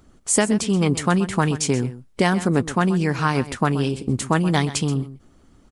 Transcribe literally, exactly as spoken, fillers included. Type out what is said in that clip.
seventeen in twenty twenty-two, down from a twenty-year high of twenty-eight in twenty nineteen.